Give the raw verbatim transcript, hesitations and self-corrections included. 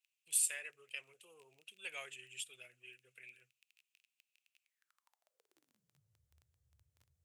do cérebro que é muito, muito legal de, de estudar, de, de aprender.